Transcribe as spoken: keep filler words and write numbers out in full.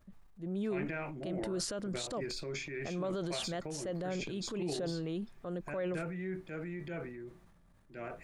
The mule came to a sudden stop, and Mother De Smet sat down equally suddenly on the coil of... w w w dot